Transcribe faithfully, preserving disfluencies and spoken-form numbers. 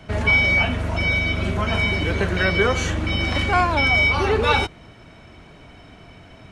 Ile ty grabiesz?